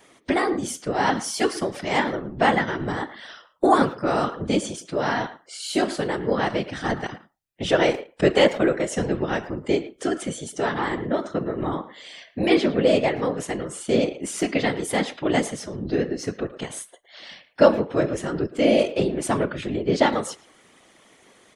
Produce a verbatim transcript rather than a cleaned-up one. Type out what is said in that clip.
plein d'histoires sur son frère, donc Balarama, ou encore des histoires sur son amour avec Radha. J'aurai peut-être l'occasion de vous raconter toutes ces histoires à un autre moment, mais je voulais également vous annoncer ce que j'envisage pour la saison deux de ce podcast. Comme vous pouvez vous en douter, et il me semble que je l'ai déjà mentionné,